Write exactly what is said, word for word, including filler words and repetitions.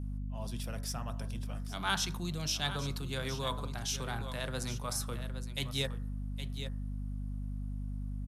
az ügyfelek számát tekintve. A másik újdonság, a másik amit ugye a jogalkotás során tervezünk, az, hogy egy